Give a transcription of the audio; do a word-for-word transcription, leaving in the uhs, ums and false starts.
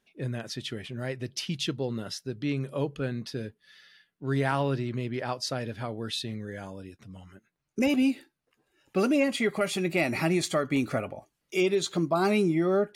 in that situation, right? The teachableness, the being open to reality, maybe outside of how we're seeing reality at the moment. Maybe. But let me answer your question again. How do you start being credible? It is combining your